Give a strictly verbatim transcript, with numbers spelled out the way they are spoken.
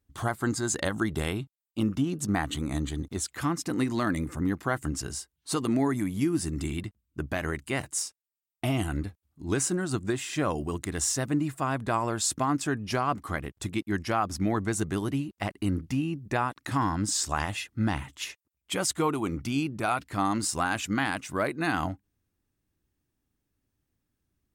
Preferences every day? Indeed's matching engine is constantly learning from your preferences, so the more you use Indeed, the better it gets. And listeners of this show will get a seventy-five dollars sponsored job credit to get your jobs more visibility at Indeed.com slash match. Just go to Indeed.com slash match right now.